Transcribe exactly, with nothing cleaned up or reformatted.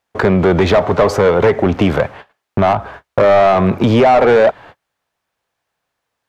când deja puteau să recultive. Da? Iar